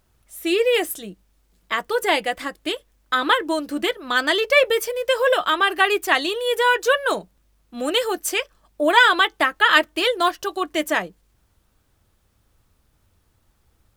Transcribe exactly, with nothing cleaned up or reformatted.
Seriously, এত জায়গা থাকতে আমার বন্ধুদের মানালিটাই বেছে নিতে হল আমার গাড়ি চালিয়ে নিয়ে যাওয়ার জন্য? মনে হচ্ছে ওরা আমার টাকা আর তেল নষ্ট করতে চায়!